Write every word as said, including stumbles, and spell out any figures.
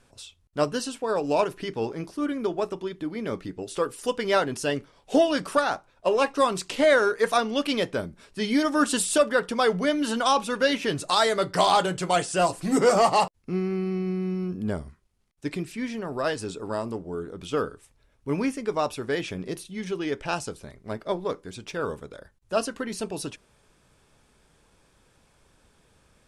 Now this is where a lot of people, including the what the bleep do we know people, start flipping out and saying, holy crap, electrons care if I'm looking at them. The universe is subject to my whims and observations. I am a god unto myself. mm, no. The confusion arises around the word observe. When we think of observation, it's usually a passive thing, like, oh look, there's a chair over there. That's a pretty simple situation.